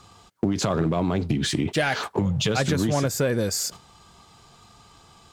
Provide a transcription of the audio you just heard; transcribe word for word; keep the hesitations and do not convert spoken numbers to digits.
Who are we talking about? Mike Busey. Jack, who just I just recent- want to say this.